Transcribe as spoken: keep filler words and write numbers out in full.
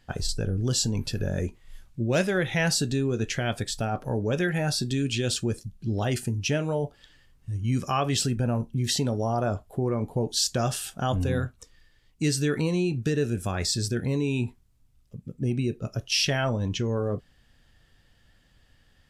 that are listening today, whether it has to do with a traffic stop or whether it has to do just with life in general. You've obviously been on, you've seen a lot of quote unquote stuff out mm-hmm. there. Is there any bit of advice? Is there any, maybe a, a challenge or a,